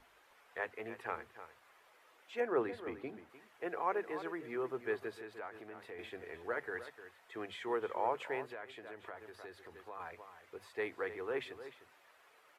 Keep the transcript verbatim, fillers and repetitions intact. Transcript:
at any time. Generally speaking, an audit is a review of a business's documentation and records to ensure that all transactions and practices comply with state regulations.